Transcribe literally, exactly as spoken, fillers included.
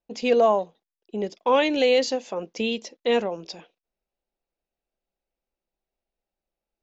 It hielal yn it einleaze fan tiid en romte.